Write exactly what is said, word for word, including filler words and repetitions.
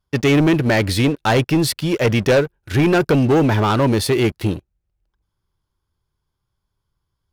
Entertainment magazine icons کی editor Raina Kumbo مہمانوں میں سے ایک تھیں۔